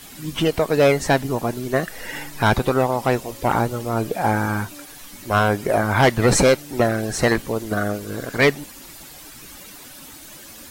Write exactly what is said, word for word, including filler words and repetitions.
video ito, kagaya ng sabi ko kanina, uh, tutulungan ko kayo kung paano mag uh, mag uh, hard reset ng cellphone ng Redmi